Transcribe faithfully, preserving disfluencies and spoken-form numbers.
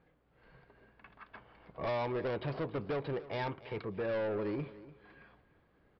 Um, we're going to test out the built-in amp capability.